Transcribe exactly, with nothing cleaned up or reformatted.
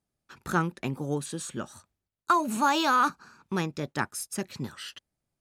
prangt ein großes Loch. »Auweia«, meint der Dachs zerknirscht.